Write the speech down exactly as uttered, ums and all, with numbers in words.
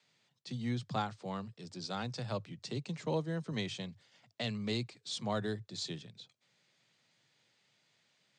to use platform is designed to help you take control of your information and make smarter decisions.